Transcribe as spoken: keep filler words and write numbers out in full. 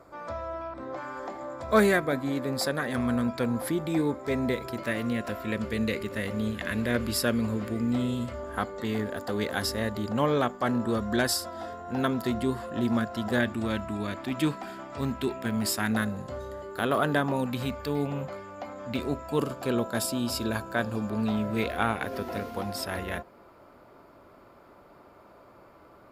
Oh ya, bagi Deng Sanak yang menonton video pendek kita ini atau film pendek kita ini, Anda bisa menghubungi H P atau W A saya di nol delapan satu dua enam tujuh lima tiga dua dua tujuh untuk pemesanan. Kalau Anda mau dihitung, diukur ke lokasi, silahkan hubungi W A atau telepon saya.